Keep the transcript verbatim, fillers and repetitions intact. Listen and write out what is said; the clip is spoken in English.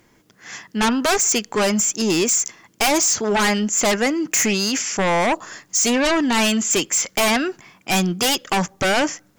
Number sequence is S one seven three four zero nine six M and date of birth